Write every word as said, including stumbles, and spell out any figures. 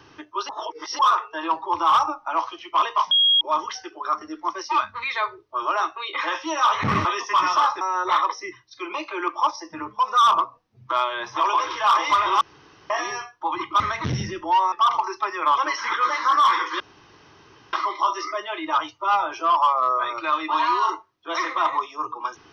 Vous êtes pourquoi d'aller en cours d'arabe alors que tu parlais par... Bon, avoue que c'était pour gratter des points faciles. Oui, j'avoue. Euh, voilà. Oui. La fille, elle a rigolé. Mais c'était ça, euh, l'arabe. Parce que le mec, le prof, c'était le prof d'arabe. Hein. Bah, alors le mec, il arrive. Bon, il parle le mec qui disait, bon, pas un prof d'espagnol. Hein. Non, mais c'est que le mec, non, non. Ton prof d'espagnol, il arrive pas, genre, euh, avec la oui, bonjour. Tu vois, c'est pas bonjour, comment